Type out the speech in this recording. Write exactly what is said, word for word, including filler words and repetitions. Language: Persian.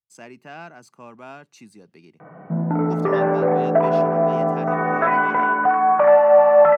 سریعتر از کاربر چیز یاد بگیریم. گفتیم اول باید بشینیم و یه طرح